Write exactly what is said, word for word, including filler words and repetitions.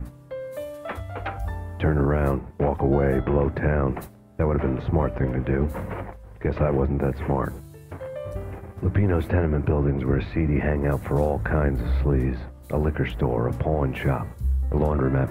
Turn around, walk away, blow town. That would have been the smart thing to do. Guess I wasn't that smart. Lupino's tenement buildings were a seedy hangout for all kinds of sleaze. A liquor store, a pawn shop, a laundromat